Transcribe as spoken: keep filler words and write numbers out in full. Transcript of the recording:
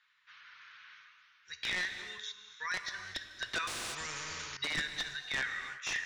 The candles brightened the dark room near to the garage.